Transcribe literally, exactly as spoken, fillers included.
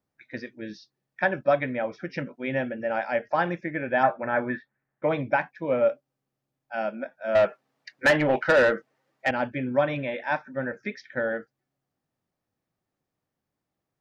because it was kind of bugging me. I was switching between them, and then I, I finally figured it out when I was going back to a, a, a manual curve, and I'd been running a Afterburner fixed curve.